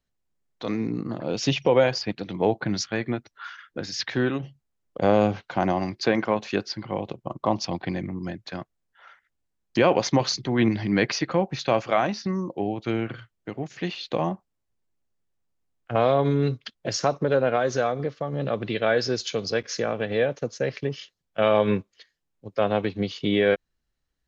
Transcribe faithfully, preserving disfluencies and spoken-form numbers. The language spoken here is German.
dann äh, sichtbar wäre. Es hinter den Wolken, es regnet, es ist kühl, äh, keine Ahnung, zehn Grad, vierzehn Grad, aber ein ganz angenehmer Moment, ja. Ja, was machst du in, in Mexiko? Bist du auf Reisen oder beruflich da? Ähm, es hat mit einer Reise angefangen, aber die Reise ist schon sechs Jahre her tatsächlich. Ähm, und dann habe ich mich hier